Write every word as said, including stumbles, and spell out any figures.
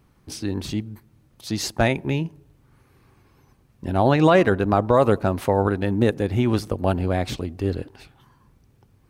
And she, she spanked me. And only later did my brother come forward and admit that he was the one who actually did it.